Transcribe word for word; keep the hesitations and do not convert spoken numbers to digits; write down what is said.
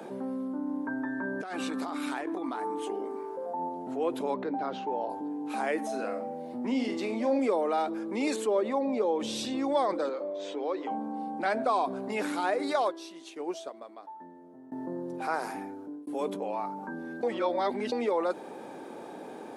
但是他还不满足。佛陀跟他说，孩子，你已经拥有了你所拥有希望的所有，难道你还要祈求什么吗？唉，佛陀啊，拥有啊，你拥有了，